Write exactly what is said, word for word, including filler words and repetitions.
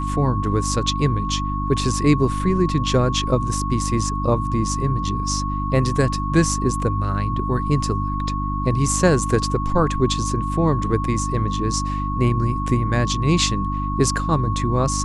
formed with such image, which is able freely to judge of the species of these images, and that this is the mind or intellect. And he says that the part which is informed with these images, namely the imagination, is common to us